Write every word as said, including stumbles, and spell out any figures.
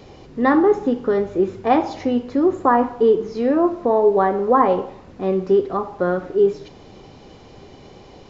number sequence is S three two five eight zero four one Y and date of birth is